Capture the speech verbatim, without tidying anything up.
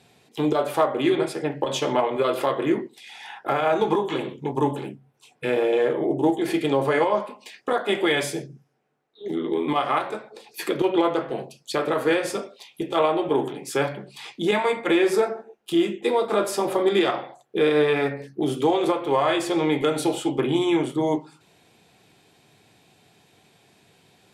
unidade fabril, né, se a gente pode chamar unidade fabril, ah, no Brooklyn. No Brooklyn. É, o Brooklyn fica em Nova York. Para quem conhece Manhattan, fica do outro lado da ponte. Se atravessa e está lá no Brooklyn, certo? E é uma empresa que tem uma tradição familiar. É, os donos atuais, se eu não me engano, são sobrinhos do